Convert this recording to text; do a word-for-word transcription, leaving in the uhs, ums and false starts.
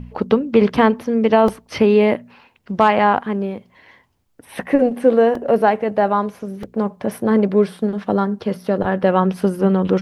okudum. Bilkent'in biraz şeyi baya hani sıkıntılı, özellikle devamsızlık noktasında hani bursunu falan kesiyorlar, devamsızlığın olur